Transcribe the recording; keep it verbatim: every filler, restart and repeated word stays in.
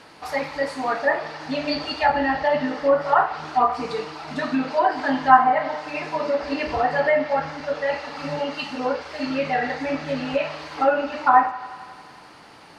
Oxide plus water, ये मिलके क्या बनाता है, ग्लूकोज और ऑक्सीजन। जो ग्लूकोज बनता है वो पेड़ पौधों के लिए बहुत ज़्यादा इम्पोर्टेंट होता है, क्योंकि वो उनकी ग्रोथ के लिए, डेवलपमेंट के लिए और उनके पार्ट